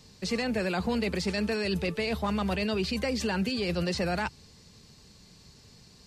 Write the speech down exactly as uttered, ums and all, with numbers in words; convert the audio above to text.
Presidente de la Junta y presidente del P P, Juanma Moreno, visita Islantilla, donde se dará